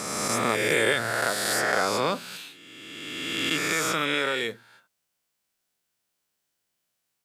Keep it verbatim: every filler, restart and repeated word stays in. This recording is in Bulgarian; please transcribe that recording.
Намирали